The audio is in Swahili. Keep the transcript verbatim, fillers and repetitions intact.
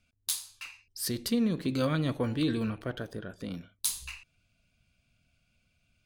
Sitini ukigawanya kwa mbili unapata thelathini.